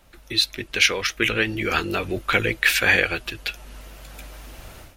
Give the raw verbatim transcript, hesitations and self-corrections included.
ist mit der Schauspielerin Johanna Wokalek verheiratet.